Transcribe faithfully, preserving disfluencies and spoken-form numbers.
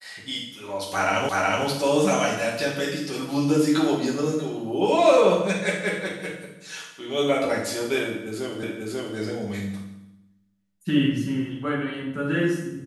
Y nos paramos, paramos todos a bailar champeta y todo el mundo así como viéndonos como ¡oh! Fuimos la atracción de, de ese, de ese- de ese momento. Sí, sí, bueno, y entonces